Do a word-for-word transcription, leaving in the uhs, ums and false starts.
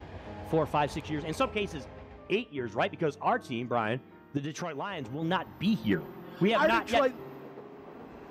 four, five, six years, in some cases, eight years, right? Because our team, Brian, the Detroit Lions, will not be here. We have our not Detroit- yet...